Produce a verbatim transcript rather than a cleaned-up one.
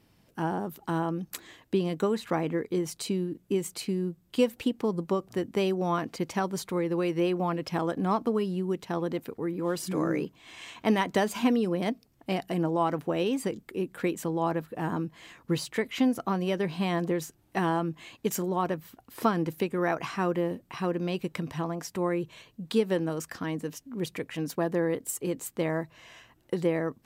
of um, being a ghostwriter is to is to give people the book that they want, to tell the story the way they want to tell it, not the way you would tell it if it were your story. Mm. And that does hem you in in a lot of ways. It, it creates a lot of um, restrictions. On the other hand, there's um, it's a lot of fun to figure out how to how to make a compelling story given those kinds of restrictions, whether it's it's their their